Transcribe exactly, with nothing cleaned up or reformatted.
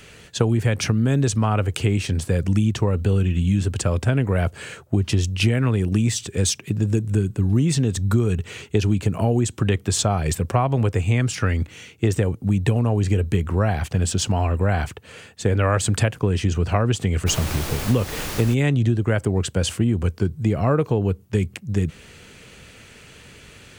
So we've had tremendous modifications that lead to our ability to use a patella tendon graft, which is generally at least as the, the the reason it's good is we can always predict the size. The problem with the hamstring is that we don't always get a big graft, and it's a smaller graft. So, and there are some technical issues with harvesting it for some people. Look, in the end, you do the graft that works best for you. But the the article, what they the